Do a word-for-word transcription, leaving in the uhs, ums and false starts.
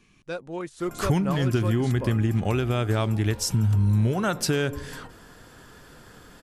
Kundeninterview mit dem lieben Oliver. Wir haben die letzten Monate